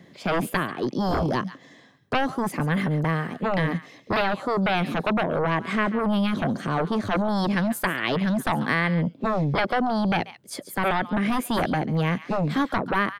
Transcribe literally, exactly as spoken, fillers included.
ใช้สายอีกอ่ะก็คือสามารถทำได้อ่ะแล้วคือแบรนด์เขาก็บอกเลยว่าถ้าพูดง่ายๆของเขาที่เขามีทั้งสายทั้งสองอันแล้วก็มีแบบสล็อตมาให้เสียบแบบเนี้ยเท่ากับว่า